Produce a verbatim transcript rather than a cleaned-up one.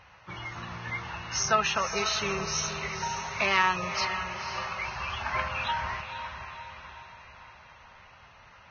social issues, and